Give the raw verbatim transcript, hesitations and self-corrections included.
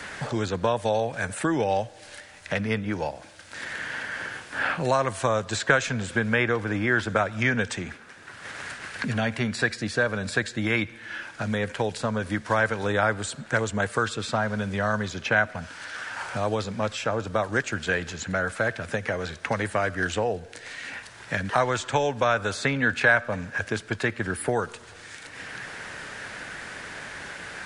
who is above all and through all and in you all. A lot of uh, discussion has been made over the years about unity. In nineteen sixty-seven and sixty-eight, I may have told some of you privately, I was that was my first assignment in the Army as a chaplain. I wasn't much, I was about Richard's age, as a matter of fact. I think I was twenty-five years old. And I was told by the senior chaplain at this particular fort,